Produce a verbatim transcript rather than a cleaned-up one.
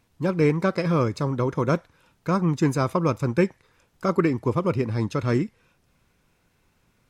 Nhắc đến các kẽ hở trong đấu thầu đất, các chuyên gia pháp luật phân tích, các quy định của pháp luật hiện hành cho thấy